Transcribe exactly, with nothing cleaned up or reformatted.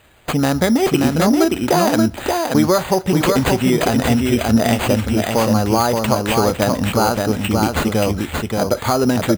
Remember, maybe, Remember, no, maybe, no, we were hoping we to were interview hoping an M P from the S N P for my live talk show event in Glasgow a few weeks ago, uh, but Parliamentary